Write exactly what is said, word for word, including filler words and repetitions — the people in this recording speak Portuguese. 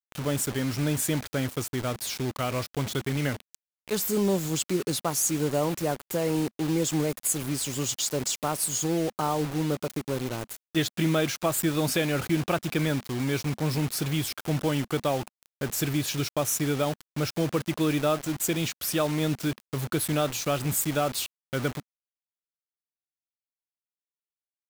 bem sabemos, nem sempre têm facilidade de se deslocar aos pontos de atendimento. Este novo espaço cidadão, Tiago, tem o mesmo leque de serviços dos restantes espaços ou há alguma particularidade? Este primeiro espaço cidadão sénior reúne praticamente o mesmo conjunto de serviços que compõem o catálogo de serviços do espaço cidadão, mas com a particularidade de serem especialmente vocacionados às necessidades da população.